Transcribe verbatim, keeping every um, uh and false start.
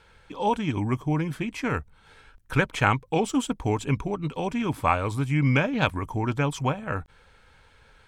audio recording feature. Clipchamp also supports important audio files that you may have recorded elsewhere.